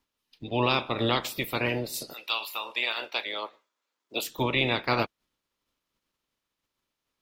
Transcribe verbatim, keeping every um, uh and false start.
Volar per llocs diferents dels del dia anterior, descobrint a cada